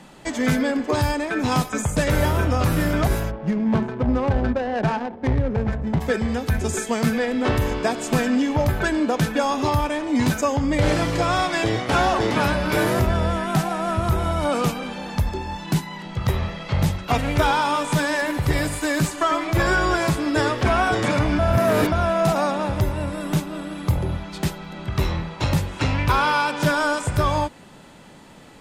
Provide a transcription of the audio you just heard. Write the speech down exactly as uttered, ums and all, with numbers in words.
Dreaming, planning how to say I love you. You must have known that I had feelings deep enough to swim in. That's when you opened up your heart and you told me to come in. Oh my love, a thousand kisses from you is never too much. I just don't.